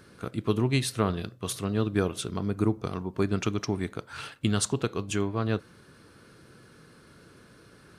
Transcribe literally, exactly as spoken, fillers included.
i po drugiej stronie, po stronie odbiorcy mamy grupę albo pojedynczego człowieka i na skutek oddziaływania